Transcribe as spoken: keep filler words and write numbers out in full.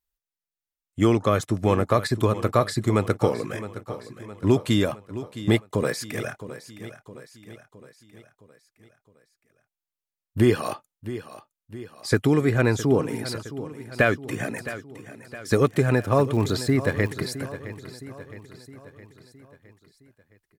Julkaistu vuonna kaksituhattakaksikymmentäkolme. Lukija Mikko Leskelä. Viha. Se tulvi hänen suoniinsa, täytti hänet. Se otti hänet haltuunsa siitä hetkestä,